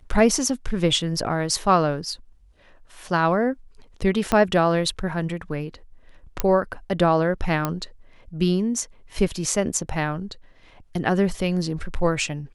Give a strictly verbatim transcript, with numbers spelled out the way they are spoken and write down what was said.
Prices of provisions are as follows. Flour, thirty-five dollars per hundredweight. Pork, a dollar a pound. Beans, fifty cents a pound. And other things in proportion.